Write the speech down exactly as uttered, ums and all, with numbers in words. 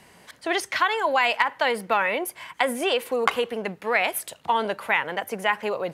So we're just cutting away at those bones as if we were keeping the breast on the crown, and that's exactly what we're